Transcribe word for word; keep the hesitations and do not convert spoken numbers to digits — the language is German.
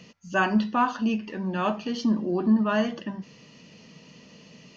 Sandbach liegt im nördlichen Odenwald im